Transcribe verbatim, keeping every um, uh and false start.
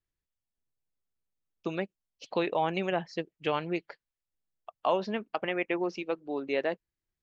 तुम्हें कोई और नहीं मिला सिर्फ जॉन विक? और उसने अपने बेटे को उसी वक्त बोल दिया था